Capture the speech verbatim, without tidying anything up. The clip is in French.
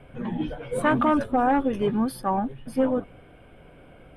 cinquante-trois rue des Maussans, zéro